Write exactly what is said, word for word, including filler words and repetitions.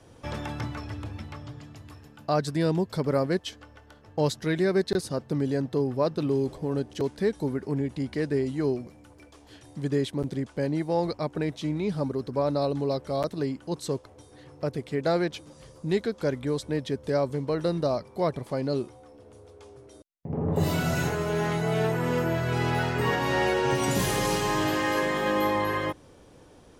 ਅੱਜ ਦੀਆਂ ਮੁੱਖ ਖਬਰਾਂ ਵਿੱਚ ਆਸਟ੍ਰੇਲੀਆ ਵਿੱਚ ਸੱਤ ਮਿਲੀਅਨ ਤੋਂ ਵੱਧ ਲੋਕ ਹੁਣ ਚੌਥੇ ਕੋਵਿਡ ਉੱਨੀ ਟੀਕੇ ਦੇ ਯੋਗ। ਵਿਦੇਸ਼ ਮੰਤਰੀ ਪੈਨੀ ਵੋਂਗ ਆਪਣੇ ਚੀਨੀ ਹਮਰੁਤਬਾ ਨਾਲ ਮੁਲਾਕਾਤ ਲਈ ਉਤਸੁਕ। ਅਤੇ ਖੇਡਾਂ ਵਿੱਚ ਨਿਕ ਕਰਗਿਓਸ ਨੇ ਜਿੱਤਿਆ ਵਿੰਬਲਡਨ ਦਾ ਕੁਆਟਰ ਫਾਈਨਲ।